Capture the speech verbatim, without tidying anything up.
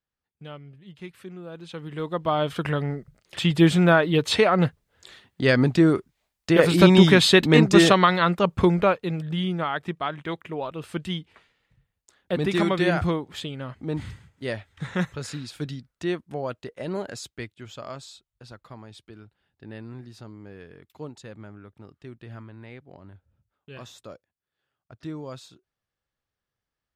Nå, men I kan ikke finde ud af det, så vi lukker bare efter klokken ti. Det er jo sådan der irriterende. Ja, men det er jo... Det jeg forstår, enig, du kan sætte ind det... på så mange andre punkter, end lige nøjagtigt bare lukke lortet, fordi at det, det kommer vi der... ind på senere. Men ja, præcis. Fordi det, hvor det andet aspekt jo så også altså, kommer i spil, den anden ligesom, øh, grund til, at man vil lukke ned, det er jo det her med naboerne ja. og støj. Og det er jo også...